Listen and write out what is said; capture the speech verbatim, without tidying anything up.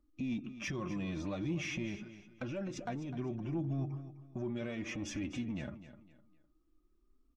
и черные зловещие, жались они друг к другу в умирающем свете дня.